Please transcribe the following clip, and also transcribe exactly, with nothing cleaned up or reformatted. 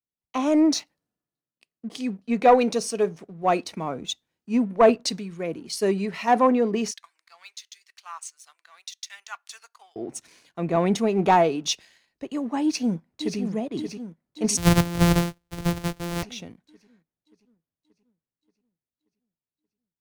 And you you go into sort of wait mode. You wait to be ready. So you have on your list, I'm going to do the classes, I'm going to turn up to the calls, I'm going to engage, but you're waiting to be ready. Instead, action.